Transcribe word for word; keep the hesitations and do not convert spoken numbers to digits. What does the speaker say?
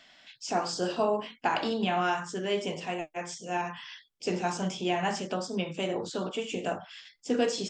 小时候打疫苗啊之类，检查牙齿啊、检查身体啊，那些都是免费的，所以我就觉得这个其